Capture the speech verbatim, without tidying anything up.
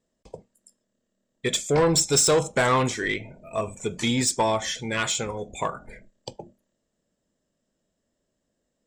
It forms the south boundary of the Biesbosch National Park.